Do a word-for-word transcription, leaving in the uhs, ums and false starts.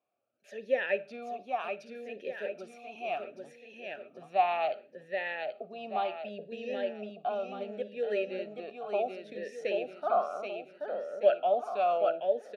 So yeah, I do. So yeah, I do think if it was him, it was him that that we might be we might be being manipulated, both to save her, save her, but also, but also